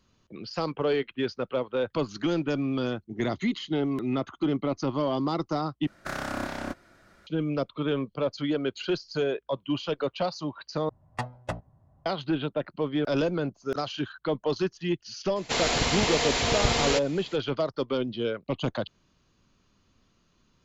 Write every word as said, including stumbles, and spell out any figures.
Sam projekt jest naprawdę pod względem graficznym, nad którym pracowała Marta i nad którym pracujemy wszyscy od dłuższego czasu, chcą każdy, że tak powiem, element naszych kompozycji. Stąd tak długo to trwa, ale myślę, że warto będzie poczekać.